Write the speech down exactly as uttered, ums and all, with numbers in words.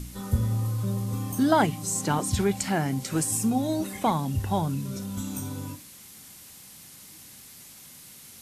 Life starts to return to a small farm pond.